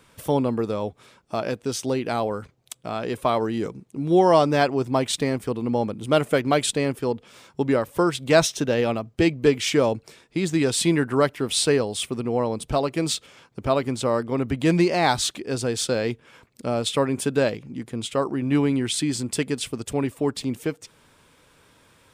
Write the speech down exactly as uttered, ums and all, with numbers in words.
phone number, though, uh, at this late hour, uh, if I were you. More on that with Mike Stanfield in a moment. As a matter of fact, Mike Stanfield will be our first guest today on a big, big show. He's the uh, Senior Director of Sales for the New Orleans Pelicans. The Pelicans are going to begin the ask, as I say, uh, starting today. You can start renewing your season tickets for the twenty fourteen fifteen